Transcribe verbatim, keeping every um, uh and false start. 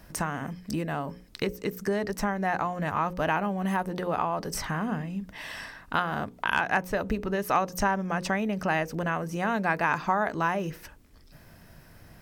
time, you know. It's it's good to turn that on and off, but I don't want to have to do it all the time. Um, I, I tell people this all the time in my training class. When I was young, I got hard life.